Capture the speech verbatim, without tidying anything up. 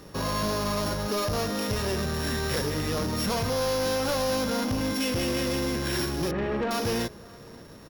어떻게 헤어져는지 내가 내